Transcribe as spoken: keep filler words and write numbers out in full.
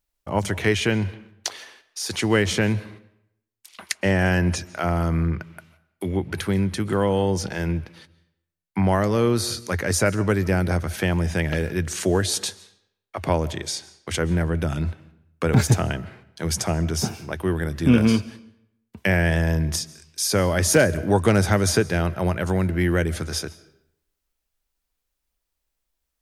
altercation situation, and um, w- between the two girls and Marlo's, like I sat everybody down to have a family thing. I did forced apologies, which I've never done, but it was time. It was time to, like, we were going to do this. Mm-hmm. And so I said, we're going to have a sit down. I want everyone to be ready for the sit.